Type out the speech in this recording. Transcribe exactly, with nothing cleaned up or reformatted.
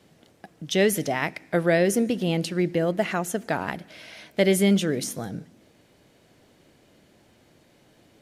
Josadak arose and began to rebuild the house of God that is in Jerusalem.